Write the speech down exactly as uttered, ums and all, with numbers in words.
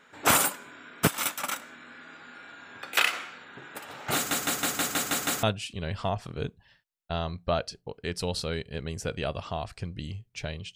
Charge, you know, half of it, um, but it's also, it means that the other half can be changed.